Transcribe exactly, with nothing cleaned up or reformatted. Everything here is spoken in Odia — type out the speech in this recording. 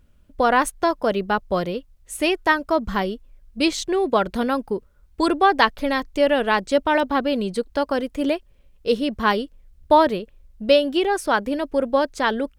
ପରାସ୍ତ କରିବା ପରେ ସେ ତାଙ୍କ ଭାଇ ବିଷ୍ଣୁବର୍ଦ୍ଧନଙ୍କୁ ପୂର୍ବ ଦାକ୍ଷିଣାତ୍ୟର ରାଜ୍ୟପାଳ ଭାବେ ନିଯୁକ୍ତ କରିଥିଲେ, ଏହି ଭାଇ ପରେ ବେଙ୍ଗିର ସ୍ୱାଧୀନ ପୂର୍ବ ଚାଲୁକ୍ୟ